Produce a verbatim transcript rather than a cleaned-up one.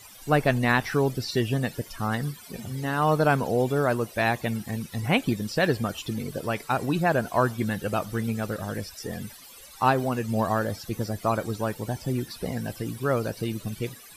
like a natural decision at the time. Yeah. Now that I'm older, I look back, and, and, and Hank even said as much to me, that like I, we had an argument about bringing other artists in. I wanted more artists because I thought it was like, well, that's how you expand, that's how you grow, that's how you become capable.